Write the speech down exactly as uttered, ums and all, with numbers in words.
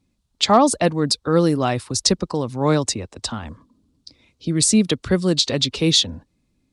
Charles Edward's early life was typical of royalty at the time. He received a privileged education,